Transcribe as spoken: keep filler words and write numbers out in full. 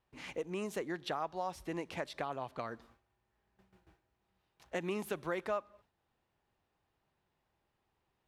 It means that your job loss didn't catch God off guard. It means the breakup